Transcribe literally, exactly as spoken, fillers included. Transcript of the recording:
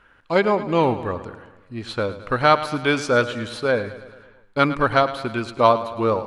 I don't know, brother, he said. Perhaps it is as you say, and perhaps it is God's will.